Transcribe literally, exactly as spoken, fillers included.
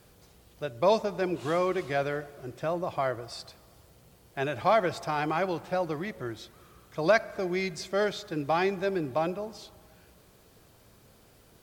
Let both of them grow together until the harvest. And at harvest time I will tell the reapers, collect the weeds first and bind them in bundles,